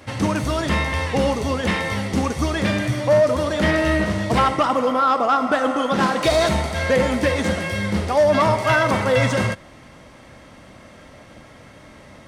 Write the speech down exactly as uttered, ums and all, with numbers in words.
Tutti frutti, tutti frutti, tutti frutti, tutti frutti. I'm babbling, I'm bamboo, I gotta get them days. No more fun, my face.